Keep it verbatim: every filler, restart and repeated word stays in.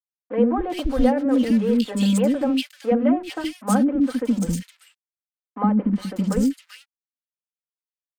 Наиболее популярным и действенным методом является матрица судьбы. Матрица судьбы